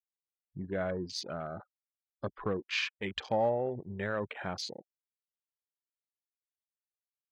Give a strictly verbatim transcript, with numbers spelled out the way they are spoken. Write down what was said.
you guys uh, approach a tall, narrow castle.